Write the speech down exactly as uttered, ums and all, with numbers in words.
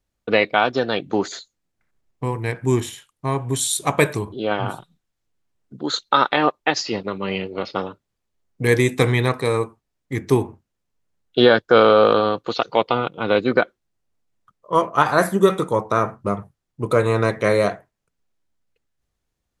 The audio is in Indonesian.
Mereka aja naik bus. Oh, naik bus. Oh, bus apa itu? Bus. Ya, bus A L S ya namanya, nggak salah. Dari terminal ke itu. Iya, ke pusat kota ada juga. Oh, A L S juga ke kota, Bang. Bukannya naik kayak